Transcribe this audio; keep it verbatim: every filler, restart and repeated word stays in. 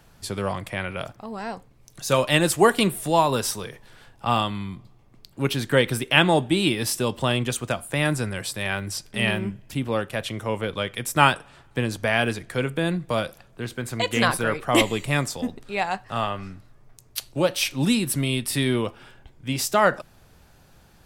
So they're all in Canada. Oh, wow. So, and it's working flawlessly, um, which is great because the M L B is still playing just without fans in their stands, mm-hmm. and people are catching COVID. Like, it's not been as bad as it could have been, but there's been some it's games that are probably canceled. Yeah. Um, which leads me to the start